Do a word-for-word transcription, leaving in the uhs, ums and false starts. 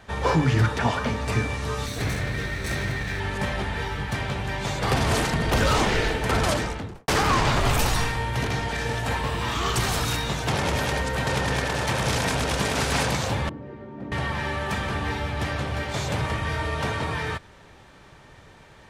who you're talking to.